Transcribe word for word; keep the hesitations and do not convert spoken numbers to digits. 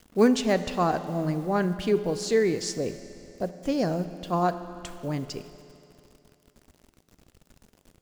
Wunsch had taught only one pupil seriously, but Thea taught twenty.